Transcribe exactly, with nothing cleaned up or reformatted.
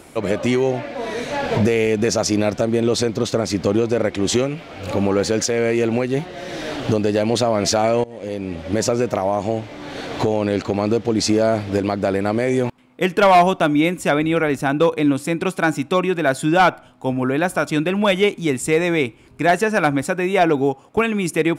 El objetivo de deshacinar también los centros transitorios de reclusión, como lo es el C B y el Muelle, donde ya hemos avanzado en mesas de trabajo con el Comando de Policía del Magdalena Medio. El trabajo también se ha venido realizando en los centros transitorios de la ciudad, como lo es la estación del Muelle y el C D B, gracias a las mesas de diálogo con el Ministerio